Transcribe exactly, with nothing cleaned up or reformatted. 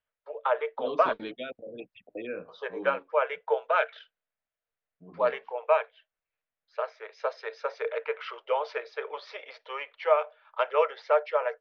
pour aller combattre. Au Sénégal, au Sénégal, pour aller combattre. Pour aller combattre. Ça, c'est ça, c'est ça, c'est quelque chose. Donc, c'est aussi historique. Tu as, en dehors de ça, tu as la